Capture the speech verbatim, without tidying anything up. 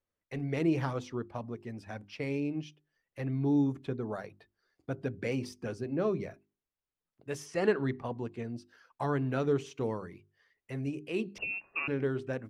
and many House Republicans have changed and moved to the right, but the base doesn't know yet. The Senate Republicans are another story, and the eighteen senators that